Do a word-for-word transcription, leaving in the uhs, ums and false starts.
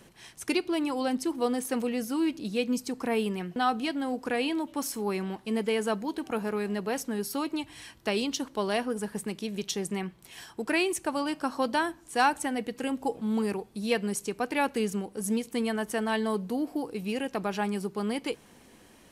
Скріплені у ланцюг вони символізують єдність України. Вона об'єднує Україну по-своєму і не дає забути про героїв Небесної Сотні та інших полеглих захисників вітчизни. Українська велика хода – це акція на підтримку миру, єдності, патріотизму, зміцнення національного духу, віри та бажання зупинити